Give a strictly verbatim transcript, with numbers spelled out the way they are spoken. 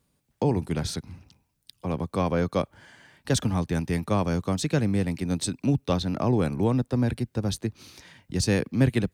Oulunkylässä oleva kaava, joka Käskynhaltijantien kaava, joka on sikäli mielenkiintoinen, että se muuttaa sen alueen luonnetta merkittävästi ja se merkille